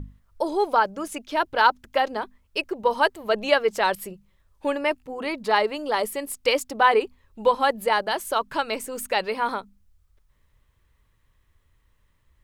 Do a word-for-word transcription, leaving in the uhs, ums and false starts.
ਉਹ ਵਾਧੂ ਸਿੱਖਿਆ ਪ੍ਰਾਪਤ ਕਰਨਾ ਇੱਕ ਬਹੁਤ ਵਧੀਆ ਵਿਚਾਰ ਸੀ! ਹੁਣ ਮੈਂ ਪੂਰੇ ਡਰਾਈਵਿੰਗ ਲਾਇਸੈਂਸ ਟੈਸਟ ਬਾਰੇ ਬਹੁਤ ਜ਼ਿਆਦਾ ਸੌਖਾ ਮਹਿਸੂਸ ਕਰ ਰਿਹਾ ਹਾਂ।